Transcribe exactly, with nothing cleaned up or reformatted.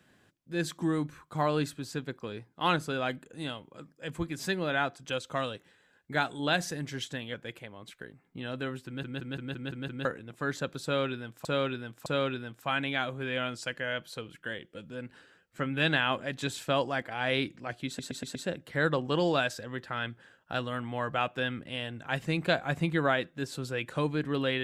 this group, Carly specifically, honestly, like, you know, if we could single it out to just Carly, got less interesting if they came on screen. You know, there was the myth, myth, myth, myth, myth, myth, myth in the first episode, and then episode, and then episode, and then finding out who they are in the second episode was great. But then from then out, it just felt like I, like you said, cared a little less every time I learned more about them. And I think I think you're right. This was a COVID related